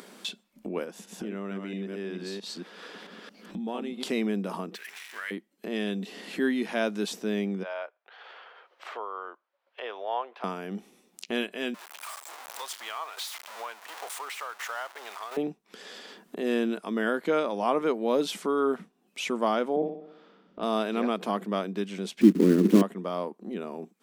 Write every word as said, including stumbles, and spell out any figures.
with. You know what I mean? Is money came into hunting, right? And here you had this thing that for a long time, and and let's be honest, when people first started trapping and hunting in America, a lot of it was for survival. Uh, and I'm not talking about indigenous people here. I'm talking about, you know,